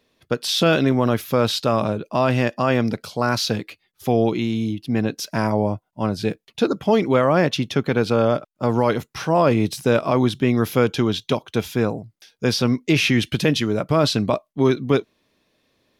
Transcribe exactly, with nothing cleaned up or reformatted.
But certainly when I first started, I ha- I am the classic forty minutes, hour on a zip, to the point where I actually took it as a, a right of pride that I was being referred to as Doctor Phil. There's some issues potentially with that person, but but